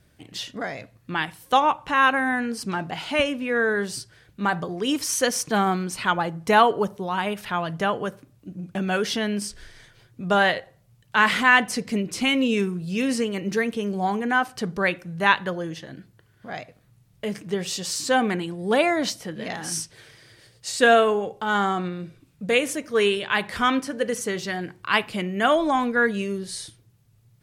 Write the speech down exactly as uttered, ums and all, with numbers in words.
Right. My thought patterns, my behaviors, my belief systems, how I dealt with life, how I dealt with emotions. But I had to continue using and drinking long enough to break that delusion. Right. It, there's just so many layers to this. Yeah. So um, basically, I come to the decision I can no longer use